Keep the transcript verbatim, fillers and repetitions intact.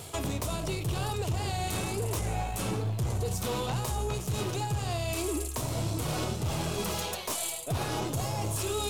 Everybody come hang. Let's go out with the bang. I'm way too